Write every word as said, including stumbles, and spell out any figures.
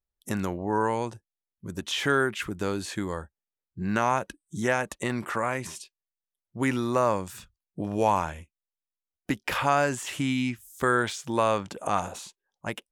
in the world, with the church, with those who are not yet in Christ. We love. Why? Because he first loved us. Like